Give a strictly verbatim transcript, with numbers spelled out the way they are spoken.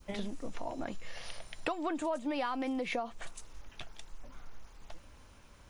It doesn't report me. Don't run towards me, I'm in the shop.